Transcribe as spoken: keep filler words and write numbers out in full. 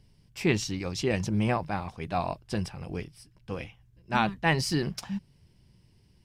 确实有些人是没有办法回到正常的位置，对。那但是